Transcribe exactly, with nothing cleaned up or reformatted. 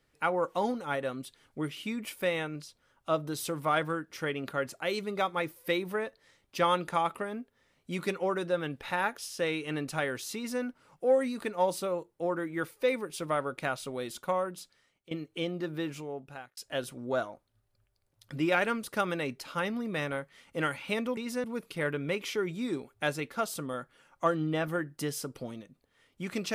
Our own items, we're huge fans of the Survivor trading cards. I even got my favorite, John Cochran. You can order them in packs, say an entire season, or you can also order your favorite Survivor Castaways cards in individual packs as well. The items come in a timely manner and are handled with care to make sure you, as a customer, are never disappointed. You can check